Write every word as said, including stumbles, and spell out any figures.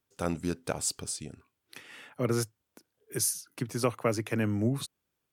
dann wird das passieren. Aber das ist, es gibt jetzt auch quasi keine Moves,